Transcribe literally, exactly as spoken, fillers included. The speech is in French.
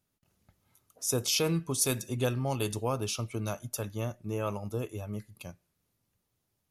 Cette chaîne possède également les droits des championnats italien, néerlandais et américain.